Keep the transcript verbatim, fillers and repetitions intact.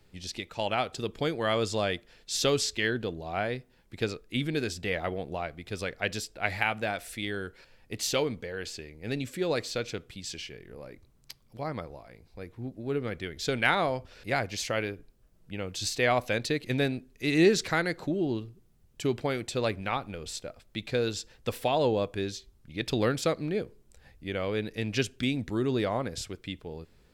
you just get called out, to the point where I was like so scared to lie, because even to this day I won't lie, because like I just I have that fear. It's so embarrassing, and then you feel like such a piece of shit. You're like, why am I lying? Like, wh- what am I doing? So now, yeah, I just try to, you know, just stay authentic. And then it is kind of cool to a point to like not know stuff, because the follow up is you get to learn something new, you know, and, and just being brutally honest with people.